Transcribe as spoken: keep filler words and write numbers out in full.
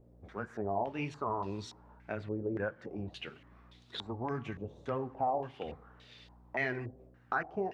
Let's sing all these songs as we lead up to Easter, because the words are just so powerful. And I can't